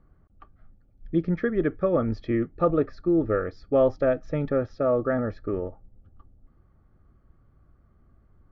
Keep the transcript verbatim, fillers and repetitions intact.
He contributed poems to Public School Verse whilst at Saint Austell Grammar School.